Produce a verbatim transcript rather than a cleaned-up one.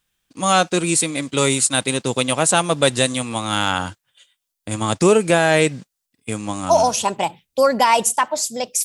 mga tourism employees na tinutukoy nyo, kasama ba dyan yung mga, yung mga tour guide, yung mga... Oo, syempre. Tour guides, tapos like